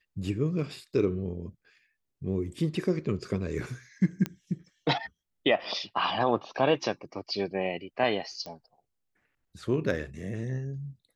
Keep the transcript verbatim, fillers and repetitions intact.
自分が走ったらもう、もう一日かけてもつかないよ。いや、あれはもう疲れちゃって途中でリタイアしちゃうと。そうだよね。